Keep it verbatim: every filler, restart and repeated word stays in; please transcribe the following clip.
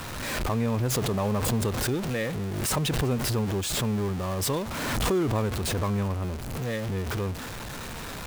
방영을 했었죠. 나훈아 콘서트. 네. 삼십 퍼센트 정도 시청률 나와서 토요일 밤에 또 재방영을 하는 네. 네, 그런